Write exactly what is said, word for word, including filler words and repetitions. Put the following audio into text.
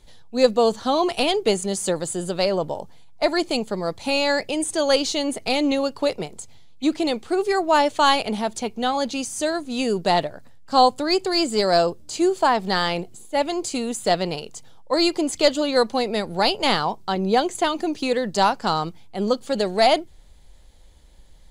We have both home and business services available. Everything from repair, installations, and new equipment. You can improve your Wi-Fi and have technology serve you better. Call three three zero, two five nine, seven two seven eight. Or you can schedule your appointment right now on youngstown computer dot com and look for the red